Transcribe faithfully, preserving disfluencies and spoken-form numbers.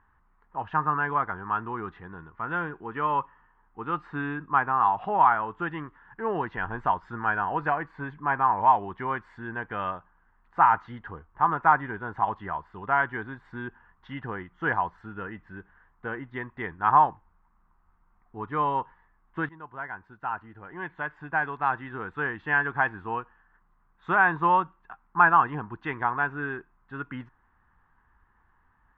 哦，香肠那一块感觉蛮多有钱人的，反正我就我就吃麦当劳。后来我最近，因为我以前很少吃麦当劳，我只要一吃麦当劳的话，我就会吃那个炸鸡腿，他们的炸鸡腿真的超级好吃，我大概觉得是吃鸡腿最好吃的一支的一间店。然后我就最近都不太敢吃炸鸡腿，因为实在吃太多炸鸡腿，所以现在就开始说，虽然说麦当劳已经很不健康，但是就是逼